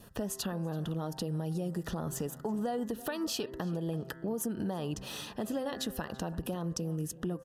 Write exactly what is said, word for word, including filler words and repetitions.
first time round when I was doing my yoga classes, although the friendship and the link wasn't made until in actual fact I began doing these blog